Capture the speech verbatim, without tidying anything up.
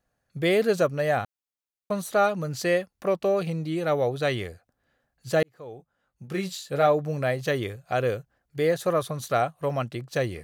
बे रोजाबनाया सरासनस्रा मोनसे प्र'ट'-हिन्दी रावाव जायो, जायखौ ब्रिज राव बुंनाय जायो आरो बे सरासनस्रा र'मान्टिक जायो।